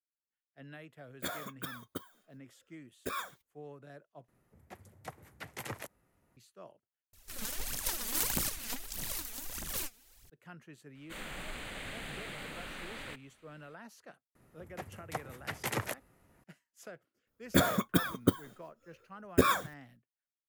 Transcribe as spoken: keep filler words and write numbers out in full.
and NATO has given him an excuse for that. Op- Stop. The countries that are using Russia also used to own Alaska. They're going to try to get Alaska back. So this is the problem that we've got, just trying to understand